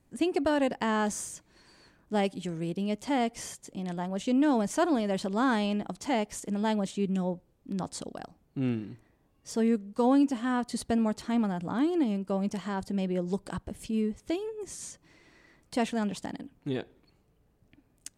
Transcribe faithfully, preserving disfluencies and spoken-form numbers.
think about it as like you're reading a text in a language you know, and suddenly there's a line of text in a language you know not so well. Mm. So you're going to have to spend more time on that line, and you're going to have to maybe look up a few things to actually understand it. Yeah.